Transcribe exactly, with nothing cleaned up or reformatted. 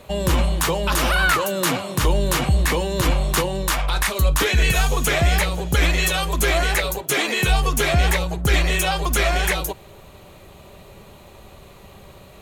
Boom, boom, boom, boom, boom. I told her bend it over, bend it over, bend it over, bend it over, bend it over, bend it over, bend it over, bend it over.